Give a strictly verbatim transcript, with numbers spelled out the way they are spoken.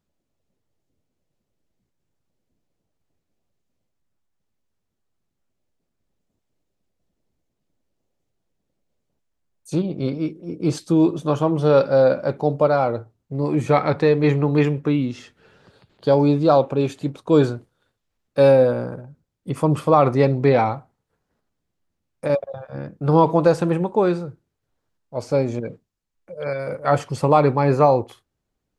Sim, e, e, e se, tu- se nós vamos a, a- a comparar, no- já até mesmo no mesmo país, que é o ideal para este tipo de coisa, eh, e formos falar de N B A, eh, não acontece a mesma coisa. Ou seja, eh, acho que o salário mais alto.